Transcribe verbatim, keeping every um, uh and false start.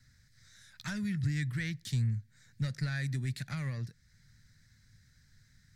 I will be a great king, not like the weak Harold.